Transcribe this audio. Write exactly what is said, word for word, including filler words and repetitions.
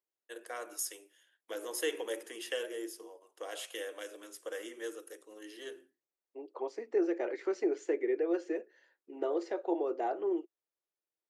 mercado, sim. Mas não sei como é que tu enxerga isso, Romulo. Tu acha que é mais ou menos por aí mesmo a tecnologia? Hum, Com certeza, cara. Tipo assim, o segredo é você não se acomodar num